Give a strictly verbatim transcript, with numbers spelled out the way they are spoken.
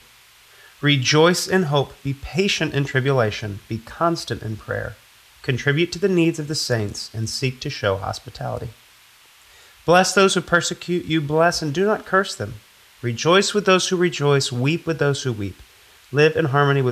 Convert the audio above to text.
Rejoice in hope, be patient in tribulation, be constant in prayer. Contribute to the needs of the saints, and seek to show hospitality. Bless those who persecute you, bless and do not curse them. Rejoice with those who rejoice, weep with those who weep. Live in harmony with